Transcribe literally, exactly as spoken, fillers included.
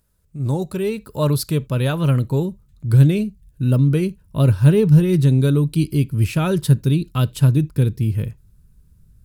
नोकरेक और उसके पर्यावरण को घने, लंबे और हरे भरे जंगलों की एक विशाल छतरी आच्छादित करती है।